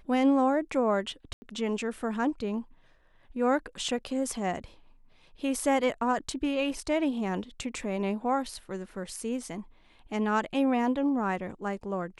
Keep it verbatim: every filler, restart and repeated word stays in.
When Lord George took Ginger for hunting, York shook his head. He said it ought to be a steady hand to train a horse for the first season, and not a random rider like Lord